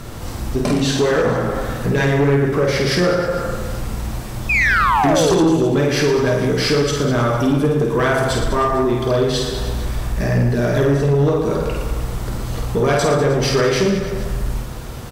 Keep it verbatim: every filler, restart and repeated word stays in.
the T square, and now you're ready to press your shirt. These tools will make sure that your shirts come out even, the graphics are properly placed, and uh, everything will look good. Well, that's our demonstration.